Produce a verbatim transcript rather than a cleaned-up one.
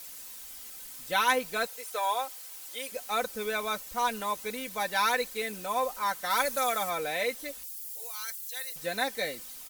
जाहि गति सँ गिग अर्थव्यवस्था नौकरी बाजार के नव आकार दऽ रहल अछि ओ आश्चर्यजनक अछि।